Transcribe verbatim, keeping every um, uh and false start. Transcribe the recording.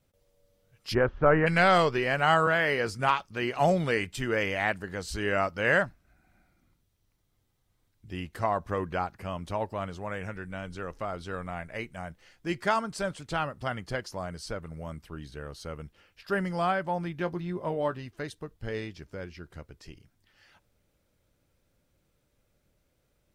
Just so you know, the N R A is not the only two A advocacy out there. The car pro dot com talk line is one eight hundred nine oh five oh nine eight nine. The Common Sense Retirement Planning text line is seven one three oh seven. Streaming live on the W O R D Facebook page if that is your cup of tea.